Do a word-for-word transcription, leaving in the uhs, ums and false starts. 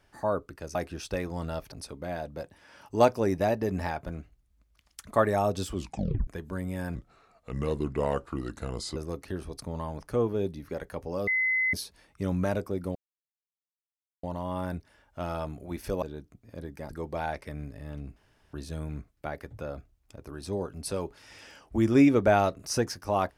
heart because like you're stable enough and so bad. But luckily that didn't happen. Cardiologist was cool. They bring in another doctor that kind of says, look, here's what's going on with COVID. You've got a couple other things, you know, medically going on. Um, we feel like it, it had got to go back and, and resume back at the at the resort. And so we leave about six o'clock